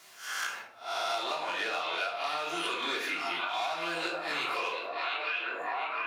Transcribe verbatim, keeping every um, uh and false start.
La moglie Laura ha avuto due figli, Manuel e Nicolò.